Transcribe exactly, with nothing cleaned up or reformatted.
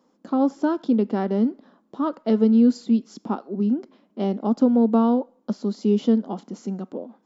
Khalsa Kindergarten, Park Avenue Suites Park Wing and Automobile Association of The Singapore